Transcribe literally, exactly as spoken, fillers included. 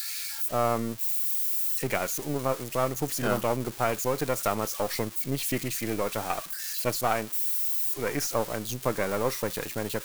Ähm, egal, so ungefähr dreihundertfünfzig ja. Daumen gepeilt, sollte das damals auch schon nicht wirklich viele Leute haben. Das war ein, oder ist auch ein super geiler Lautsprecher. Ich meine, ich habe